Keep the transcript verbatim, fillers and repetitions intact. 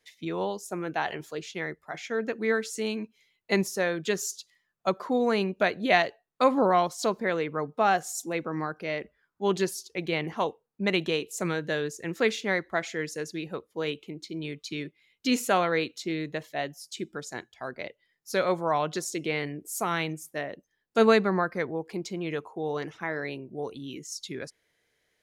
fuel some of that inflationary pressure that we are seeing. And so just a cooling, but yet overall still fairly robust labor market will just, again, help mitigate some of those inflationary pressures as we hopefully continue to decelerate to the Fed's two percent target. So overall, just again, signs that the labor market will continue to cool and hiring will ease to a